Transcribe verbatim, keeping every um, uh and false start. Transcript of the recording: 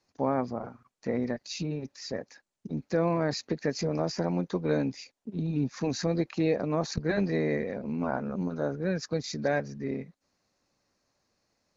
voava até Irati, etcétera. Então a expectativa nossa era muito grande, e em função de que a nossa grande, uma, uma das grandes quantidades de,